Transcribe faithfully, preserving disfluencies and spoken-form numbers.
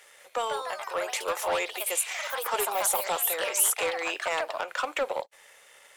boat I'm going to avoid because putting myself out there is scary and uncomfortable.